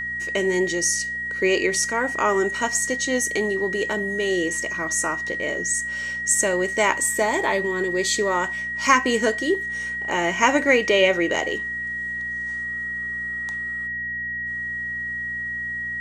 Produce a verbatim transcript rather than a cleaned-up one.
and then just create your scarf all in puff stitches, and you will be amazed at how soft it is. So with that said, I want to wish you all happy hooking. Uh, have a great day, everybody.